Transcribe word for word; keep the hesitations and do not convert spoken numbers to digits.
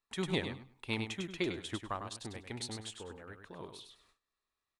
To him came two tailors who promised to make him some extraordinary clothes.